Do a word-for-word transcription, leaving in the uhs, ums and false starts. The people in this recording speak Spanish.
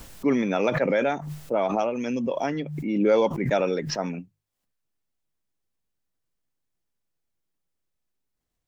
culminar la carrera, trabajar al menos dos años y luego aplicar al examen.